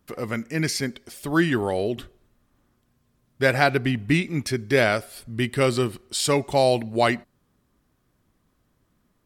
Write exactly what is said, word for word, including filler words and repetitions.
of an innocent three-year-old that had to be beaten to death because of so-called white